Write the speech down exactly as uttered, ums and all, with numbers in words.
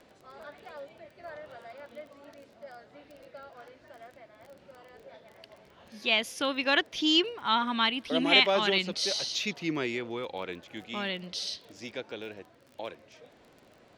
आपके आउटफिट के बारे में बताइए, आपने जी जी टीवी का ऑरेंज कलर पहना है, उसके बारे में क्या कहना चाहिए? Yes, so we got a theme, हमारी थीम है ऑरेंज। सबसे अच्छी थीम आई है वो है ऑरेंज, क्योंकि ऑरेंज जी का कलर है ऑरेंज।